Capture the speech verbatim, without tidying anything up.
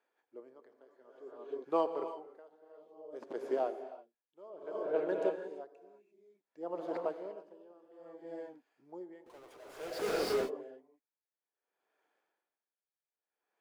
Lo mismo que está diciendo tú. No, pero fue un caso especial. No, realmente aquí, digamos, los españoles se llevan bien, bien, muy bien con los franceses.